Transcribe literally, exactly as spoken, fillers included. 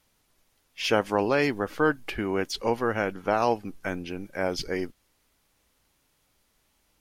Chevrolet referred to its overhead valve engine as a